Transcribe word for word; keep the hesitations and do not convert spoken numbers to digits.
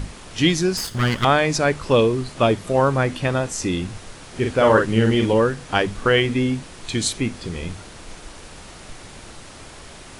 Jesus, my eyes I close, thy form I cannot see. If thou art near me, Lord, I pray thee to speak to me.